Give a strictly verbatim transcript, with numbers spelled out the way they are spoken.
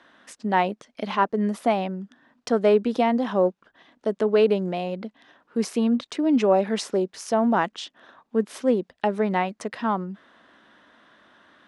Next night it happened the same, till they began to hope that the waiting-maid, who seemed to enjoy her sleep so much, would sleep every night to come.